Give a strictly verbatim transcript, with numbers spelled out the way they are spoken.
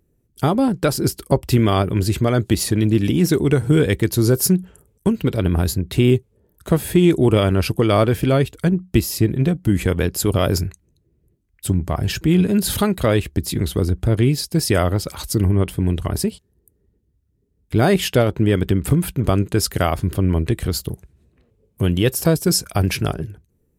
Aber das ist optimal, um sich mal ein bisschen in die Lese- oder Hörecke zu setzen und mit einem heißen Tee, Kaffee oder einer Schokolade vielleicht ein bisschen in der Bücherwelt zu reisen. Zum Beispiel ins Frankreich bzw. Paris des Jahres achtzehnhundertfünfunddreißig. Gleich starten wir mit dem fünften Band des Grafen von Monte Cristo. Und jetzt heißt es anschnallen.